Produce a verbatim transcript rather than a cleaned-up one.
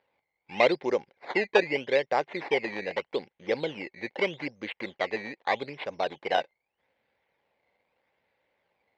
மறுபுறம் சூப்பர் என்ற டாக்ஸி சேவையை நடத்தும் எம்எல்ஏ விக்ரம்ஜீத் பிஷ்டின் பகையை அவனி சம்பாதிக்கிறார்.